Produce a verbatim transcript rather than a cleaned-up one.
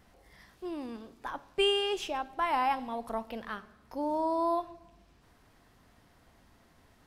Hmm, tapi siapa ya yang mau kerokin aku?